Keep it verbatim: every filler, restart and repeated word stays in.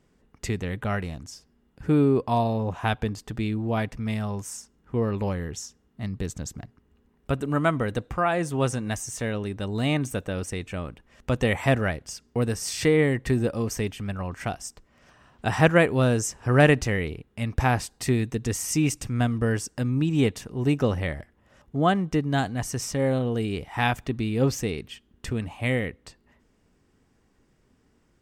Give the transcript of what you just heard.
to their guardians, who all happened to be white males who are lawyers and businessmen. But remember, the prize wasn't necessarily the lands that the Osage owned, but their head rights, or the share to the Osage Mineral Trust. A head right was hereditary and passed to the deceased member's immediate legal heir. One did not necessarily have to be Osage to inherit.